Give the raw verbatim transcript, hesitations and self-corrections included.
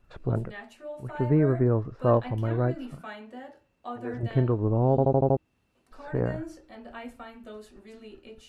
splendor, which to thee reveals itself on my right really side, and is enkindled with all sphere. And I find those really itchy.